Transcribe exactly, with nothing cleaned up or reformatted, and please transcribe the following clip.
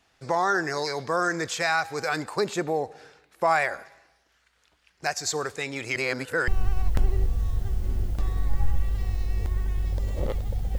barn, he'll, he'll burn the chaff with unquenchable fire. That's the sort of thing you'd hear.